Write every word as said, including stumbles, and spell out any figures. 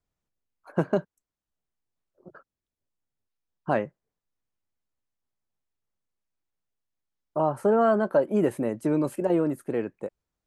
はい。ああ、それはなんかいいですね。自分の好きなように作れるって。